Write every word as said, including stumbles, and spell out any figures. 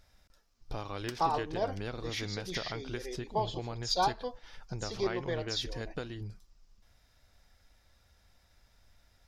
Parallel studierte er mehrere Semester Anglistik und Romanistik an der Freien Universität Berlin.